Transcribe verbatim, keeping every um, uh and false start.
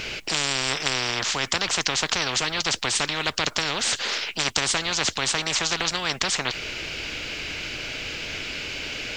Y eh, fue tan exitosa que dos años después salió la parte dos y tres años después, a inicios de los noventa, se nos